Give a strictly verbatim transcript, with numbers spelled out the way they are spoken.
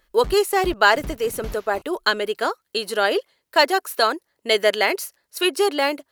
ఒకేసారి భారతదేశంతో పాటు America, Israel, Kazakhstan, Netherlands, Switzerland,